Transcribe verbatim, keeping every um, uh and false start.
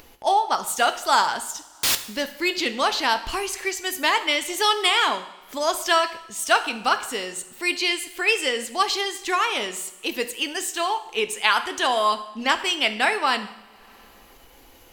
All while stocks last. The Fridge and Washer post-Christmas madness is on now. Floor stock, stock in boxes, fridges, freezers, washers, dryers. If it's in the store, it's out the door. Nothing and no one